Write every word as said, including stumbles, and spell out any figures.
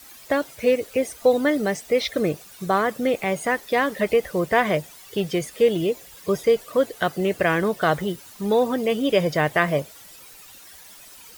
तब फिर इस कोमल मस्तिष्क में बाद में ऐसा क्या घटित होता है कि जिसके लिए उसे खुद अपने प्राणों का भी मोह नहीं रह जाता है।